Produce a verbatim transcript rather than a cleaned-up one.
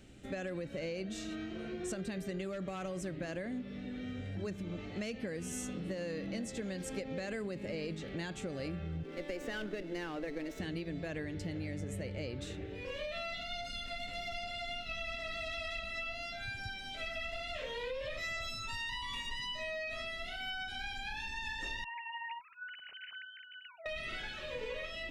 better with age. Sometimes the newer bottles are better. With makers, the instruments get better with age, naturally. If they sound good now, they're going to sound even better in ten years as they age.